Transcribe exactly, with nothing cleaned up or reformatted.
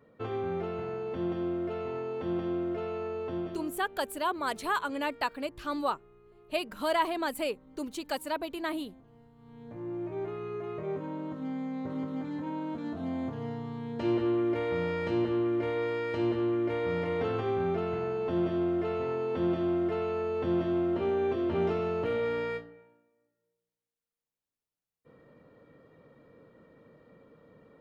तुमचा कचरा माझ्या अंगणात टाकणे थांबवा. हे घर आहे माझे, तुमची कचरापेटी नाही.